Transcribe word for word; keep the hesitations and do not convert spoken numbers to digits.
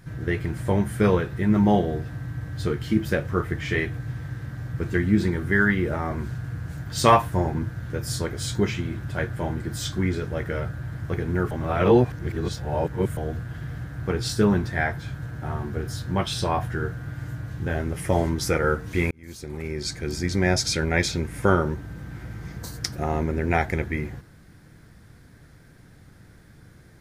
they can foam fill it in the mold so it keeps that perfect shape, but they're using a very um, soft foam that's like a squishy type foam. You could squeeze it like a like a Nerf model, but it's still intact, um, but it's much softer than the foams that are being used in these, because these masks are nice and firm, um, and they're not going to be